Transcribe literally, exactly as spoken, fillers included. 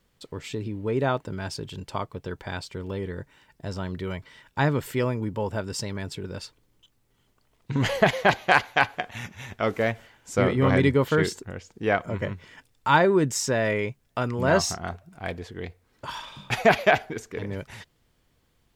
or should he wait out the message and talk with their pastor later, as I'm doing? I have a feeling we both have the same answer to this. Okay. So you, you want me to go first? first? Yeah. Okay. Mm-hmm. I would say unless... No, uh, I disagree. Just kidding. I knew it.